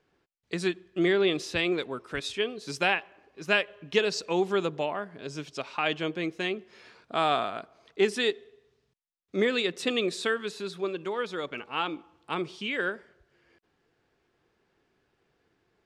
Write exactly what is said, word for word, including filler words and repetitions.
Is it merely in saying that we're Christians? Does that, does that get us over the bar as if it's a high-jumping thing? Uh, is it merely attending services when the doors are open? I'm, I'm here.